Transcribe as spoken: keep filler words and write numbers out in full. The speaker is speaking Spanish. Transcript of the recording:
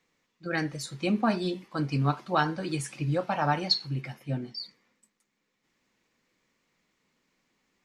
Durante su tiempo allí continuó actuando y escribió para varias publicaciones.